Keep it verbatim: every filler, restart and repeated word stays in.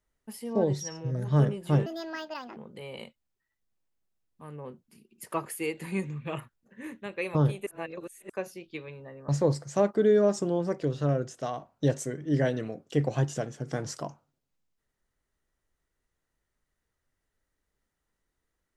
私はですね、もう本当にじゅうねんまえぐらいなので、あの学生というのがなんか今聞いてたら難しい気分になります。あ、そうですか。サークルはそのさっきおっしゃられてたやつ以外にも結構入ってたりされたんですか？